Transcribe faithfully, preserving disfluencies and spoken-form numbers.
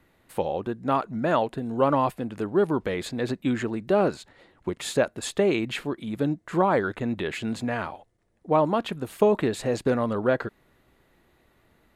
fall did not melt and run off into the river basin as it usually does, which set the stage for even drier conditions now. While much of the focus has been on the record